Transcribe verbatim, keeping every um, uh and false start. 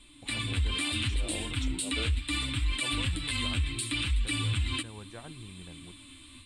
اللهم اجعلني من التوابين واجعلني من المتقين.